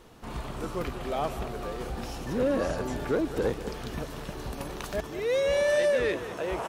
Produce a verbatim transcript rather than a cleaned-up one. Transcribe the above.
Look what it's laughing today. Yeah, it's a great day. Hey dude!